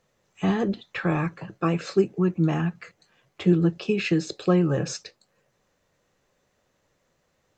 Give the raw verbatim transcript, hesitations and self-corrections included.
Add track by Fleetwood Mac to Lakesh's playlist.